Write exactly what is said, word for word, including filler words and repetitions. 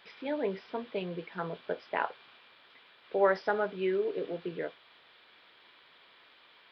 feeling something become eclipsed out. For some of you, it will be your